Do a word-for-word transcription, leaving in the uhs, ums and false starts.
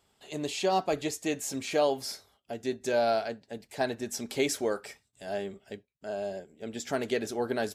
In the shop, I just did some shelves. I did. Uh, I, I kind of did some casework. I, I, uh, I'm just trying to get as organized